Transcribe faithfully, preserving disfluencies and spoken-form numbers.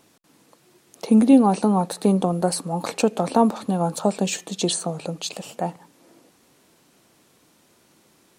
Тэнгэрийн олон оддын дундаас монголчууд долоон бурхныг онцгойлон шүтэж ирсэн уламжлалтай.